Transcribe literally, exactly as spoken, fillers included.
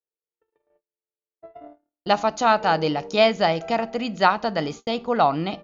La facciata della chiesa è caratterizzata dalle sei colonne